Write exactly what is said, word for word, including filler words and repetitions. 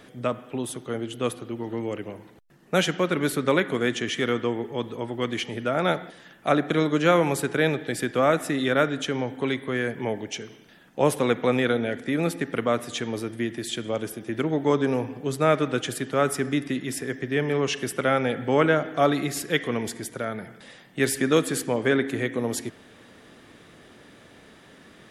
DA B plus o kojem već dosta dugo govorimo. Naše potrebe su daleko veće i šire od, ovo, od ovogodišnjih dana, ali prilagođavamo se trenutnoj situaciji i radit ćemo koliko je moguće. Ostale planirane aktivnosti prebacit ćemo za dvije tisuće dvadeset drugu. godinu uz nadu da će situacija biti i s epidemiološke strane bolja, ali i s ekonomske strane, jer svjedoci smo velikih ekonomskih